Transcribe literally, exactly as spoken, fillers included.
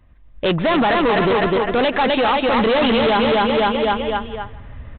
Exam வர போகுது. தொலைக்காட்சி ஆஃப் பண்றியா இல்லையா?